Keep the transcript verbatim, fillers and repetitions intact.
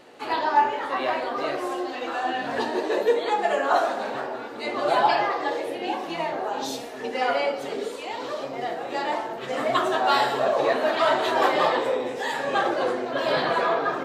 Sería diez. Mira, pero no. Y de derecha a izquierda, y ahora de derecha a izquierda.